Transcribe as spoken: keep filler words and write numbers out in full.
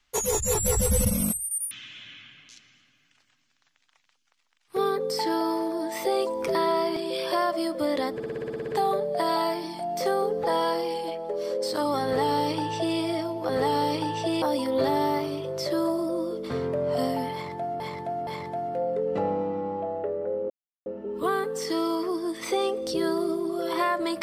Want to think I have you, but I don't like to lie. So I lie here, I lie here while you lie to her. Want to think you have me